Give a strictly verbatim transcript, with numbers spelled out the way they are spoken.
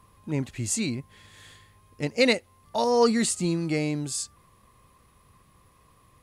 named P C, and in it, all your Steam games